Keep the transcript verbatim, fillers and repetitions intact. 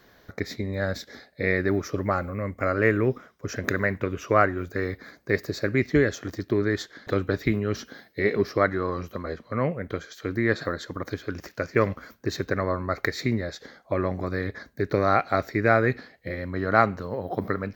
marquesiñas eh, de uso urbano, ¿no? En paralelo, pois, o incremento de usuarios de, de este servicio e as solicitudes dos veciños e eh, usuarios do mesmo, ¿no? Entón, estes días habrá o proceso de licitación de sete novas marquesiñas ao longo de, de toda a cidade, eh, mellorando ou complementando